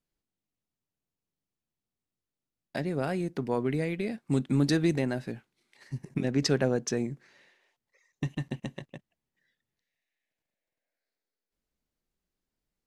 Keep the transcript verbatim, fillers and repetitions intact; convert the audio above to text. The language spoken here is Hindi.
अरे वाह, ये तो बहुत बढ़िया आइडिया है। मुझ, मुझे भी देना फिर। मैं भी छोटा बच्चा ही हूँ।